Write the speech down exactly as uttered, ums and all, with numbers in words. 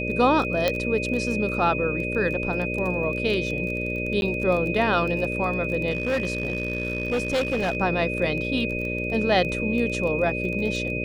The gauntlet, to which Missus Micawber referred upon a former occasion, being thrown down in the form of an advertisement, was taken up by my friend Heep and led to mutual recognition.